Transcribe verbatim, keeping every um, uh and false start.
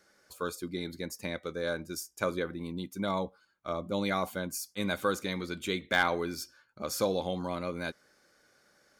first two games against Tampa there, and just tells you everything you need to know. Uh, the only offense in that first game was a Jake Bauers uh, solo home run. Other than that,